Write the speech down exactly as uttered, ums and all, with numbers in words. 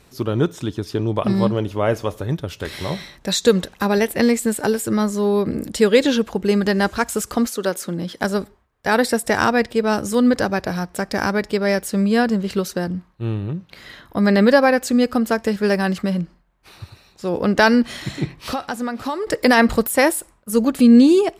oder Nützliches hier nur beantworten, mhm. wenn ich weiß, was dahinter steckt, ne? Das stimmt, aber letztendlich sind es alles immer so theoretische Probleme, denn in der Praxis kommst du dazu nicht. Also dadurch, dass der Arbeitgeber so einen Mitarbeiter hat, sagt der Arbeitgeber ja zu mir, den will ich loswerden. Mhm. Und wenn der Mitarbeiter zu mir kommt, sagt er, ich will da gar nicht mehr hin. So, und dann, also man kommt in einem Prozess so gut wie nie